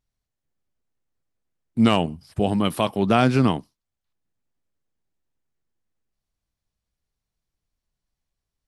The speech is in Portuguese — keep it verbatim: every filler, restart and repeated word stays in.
Não, forma faculdade não.